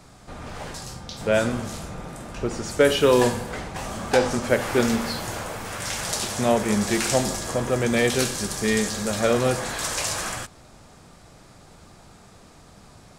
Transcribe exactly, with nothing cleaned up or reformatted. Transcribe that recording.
Then, with a special disinfectant, it's now been decontaminated, you see in the helmet.